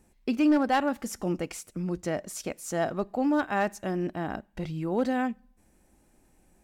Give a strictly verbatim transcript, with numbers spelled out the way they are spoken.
Ik denk dat we daar wel even context moeten schetsen. We komen uit een uh, periode